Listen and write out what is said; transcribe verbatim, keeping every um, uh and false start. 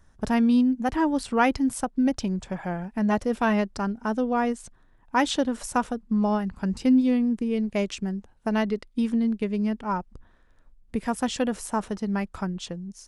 but I mean that I was right in submitting to her, and that if I had done otherwise, I should have suffered more in continuing the engagement than I did even in giving it up, because I should have suffered in my conscience.